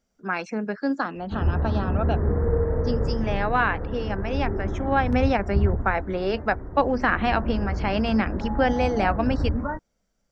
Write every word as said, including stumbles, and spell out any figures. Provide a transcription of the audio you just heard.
หมายเชิญไปขึ้นศาลในฐานะพยานว่าแบบจริงๆแล้วอะเทอะไม่ได้อยากจะช่วยไม่ได้อยากจะอยู่ฝ่ายเบรกแบบก็อุตส่าห์ให้เอาเพลงมาใช้ในหนังที่เพื่อนเล่นแล้วก็ไม่คิดว่า